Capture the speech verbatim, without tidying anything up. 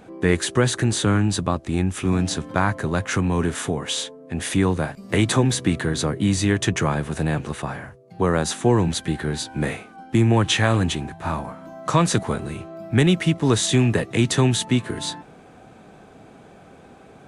They express concerns about the influence of back electromotive force and feel that eight ohm speakers are easier to drive with an amplifier, whereas four ohm speakers may be more challenging to power. Consequently, many people assume that eight ohm speakers